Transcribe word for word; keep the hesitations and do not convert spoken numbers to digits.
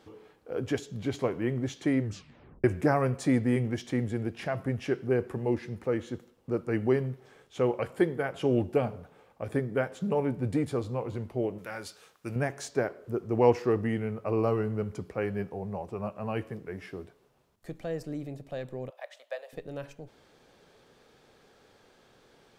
uh, just, just like the English teams. They've guaranteed the English teams in the Championship their promotion place if that they win. So I think that's all done. I think that's not, the details are not as important as the next step that the Welsh Rugby Union allowing them to play in it or not, and I, and I think they should. Could players leaving to play abroad actually benefit the national?